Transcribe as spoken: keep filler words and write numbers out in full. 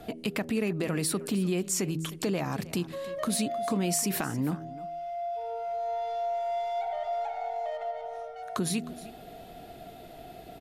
e capirebbero le sottigliezze di tutte le arti, così come essi fanno. Così